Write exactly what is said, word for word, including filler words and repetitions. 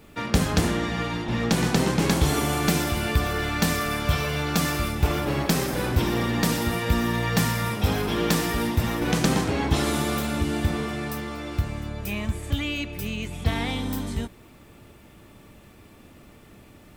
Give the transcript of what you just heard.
In sleep he sang to